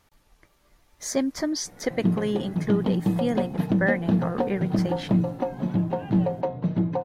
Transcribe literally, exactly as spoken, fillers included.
Symptoms typically include a feeling of burning or irritation.